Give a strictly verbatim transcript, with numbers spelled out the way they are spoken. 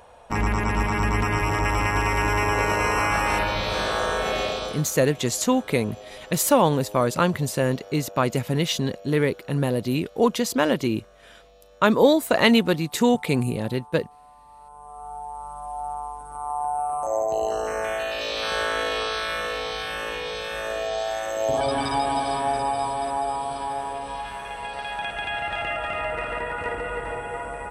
Instead of just talking. A song, as far as I'm concerned, is by definition lyric and melody, or just melody. I'm all for anybody talking, he added, but